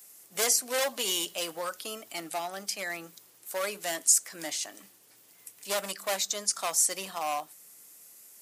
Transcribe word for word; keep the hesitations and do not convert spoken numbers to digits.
This will be a working and volunteering for events commission. If you have any questions, call City Hall